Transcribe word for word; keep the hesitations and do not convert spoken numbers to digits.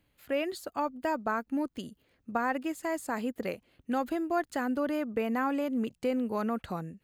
Friends of the Bagmati ᱵᱟᱨᱜᱮᱥᱟᱭ ᱥᱟᱹᱦᱤᱛ ᱨᱮ ᱱᱚᱵᱷᱮᱢᱵᱚᱨ ᱪᱟᱸᱫᱳ ᱨᱮ ᱵᱮᱱᱟᱣ ᱞᱮᱱ ᱢᱤᱫᱴᱟᱝ ᱜᱚᱱᱚᱴᱷᱚᱱ ᱾